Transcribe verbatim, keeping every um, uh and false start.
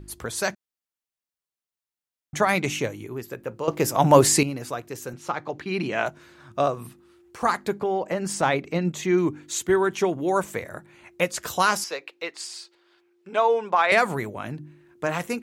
per second. What I'm trying to show you is that the book is almost seen as like this encyclopedia of practical insight into spiritual warfare. It's classic. It's known by everyone. But I think